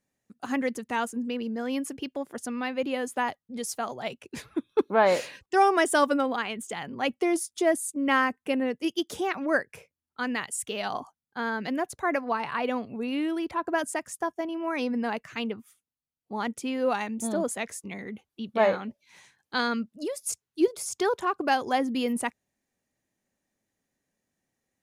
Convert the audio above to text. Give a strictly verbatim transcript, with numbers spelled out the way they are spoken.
hundreds of thousands, maybe millions of people for some of my videos, that just felt like right throwing myself in the lion's den. Like there's just not gonna, it, it can't work on that scale. Um, and that's part of why I don't really talk about sex stuff anymore, even though I kind of want to. I'm still mm. a sex nerd deep right. down. Um, you you still talk about lesbian sex